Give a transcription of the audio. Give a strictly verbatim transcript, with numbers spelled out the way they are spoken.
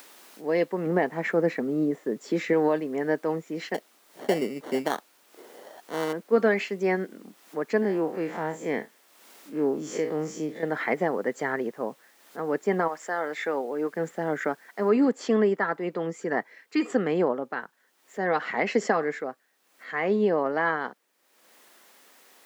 我也不明白他说的什么意思。其实我里面的东西是圣灵知道。嗯、呃，过段时间我真的又会发现有一些东西真的还在我的家里头。那我见到我塞尔的时候，我又跟塞尔说：“哎，我又清了一大堆东西了，这次没有了吧？”塞尔还是笑着说：“还有啦。”